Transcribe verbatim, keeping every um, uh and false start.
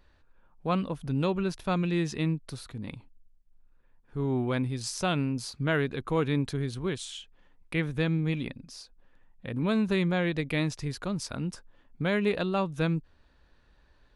one of the noblest families in Tuscany, who, when his sons married according to his wish, gave them millions, and when they married against his consent, merely allowed them